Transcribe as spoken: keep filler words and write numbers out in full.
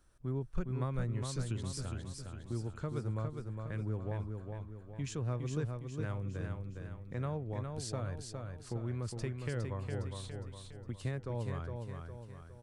We will put Mama and your sisters inside. We will cover them up, and we'll walk. You shall have a lift now and then, and I'll walk beside, for we must take care of our horse. We can't all ride.